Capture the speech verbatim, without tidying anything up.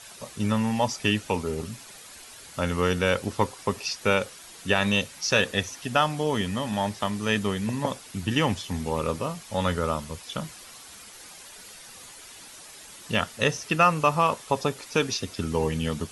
İnanılmaz keyif alıyorum. Hani böyle ufak ufak işte, yani şey, eskiden bu oyunu, Mount and Blade oyununu biliyor musun bu arada? Ona göre anlatacağım. Ya eskiden daha pataküte bir şekilde oynuyorduk